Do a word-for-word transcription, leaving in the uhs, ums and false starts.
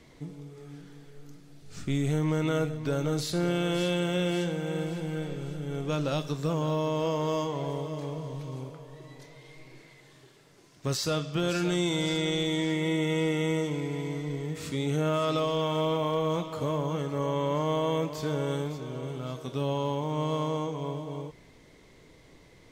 فيه من الدنس والأقدار وصبرني فيه على كائنات الأقدار